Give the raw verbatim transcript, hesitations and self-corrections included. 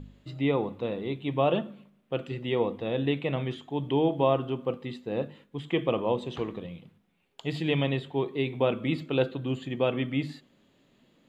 दिया होता है, एक ही बार प्रतिशत दिया होता है, लेकिन हम इसको दो बार जो प्रतिशत है उसके प्रभाव से सोल्व करेंगे। इसलिए मैंने इसको एक बार बीस प्लस तो दूसरी बार भी बीस